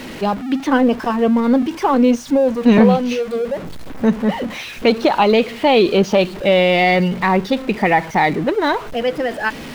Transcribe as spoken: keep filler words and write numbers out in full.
Ya bir tane kahramanın bir tane ismi olur falan diyor böyle. Peki Alexei şey e, erkek bir karakterdi değil mi? Evet evet.